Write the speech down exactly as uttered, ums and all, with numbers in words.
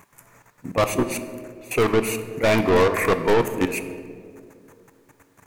Buses service Bangor from both these